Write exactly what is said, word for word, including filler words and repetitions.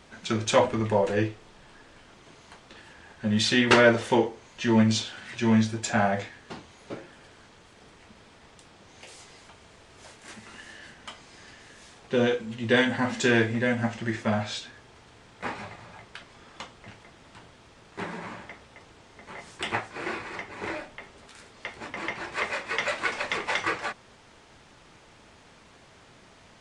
to the top of the body, and you see where the foot joins joins the tag. The, you don't have to you don't have to be fast.